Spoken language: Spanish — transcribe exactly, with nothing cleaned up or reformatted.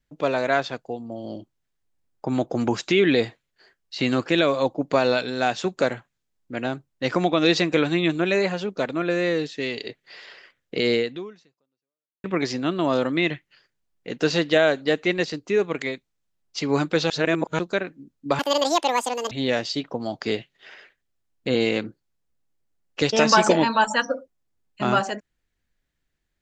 ocupa la grasa como, como combustible, sino que la ocupa la, la azúcar, ¿verdad? Es como cuando dicen que los niños no le des azúcar, no le des eh, eh, dulces, porque si no, no va a dormir. Entonces ya, ya tiene sentido porque si vos empezás a hacer azúcar, vas a tener energía, pero va a ser una energía así como que, eh, que está En así base, como... en base a tu, en Ah, base a